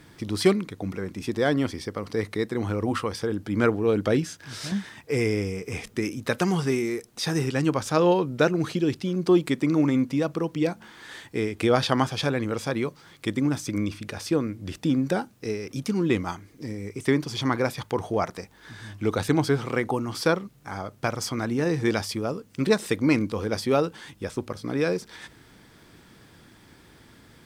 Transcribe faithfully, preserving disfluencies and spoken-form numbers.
institución que cumple veintisiete años, y sepan ustedes que tenemos el orgullo de ser el primer buró del país. Uh-huh. eh, este, y tratamos de, ya desde el año pasado, darle un giro distinto y que tenga una entidad propia eh, que vaya más allá del aniversario, que tenga una significación distinta eh, y tiene un lema. Eh, este evento se llama Gracias por Jugarte. Uh-huh. Lo que hacemos es reconocer a personalidades de la ciudad, en realidad segmentos de la ciudad y a sus personalidades,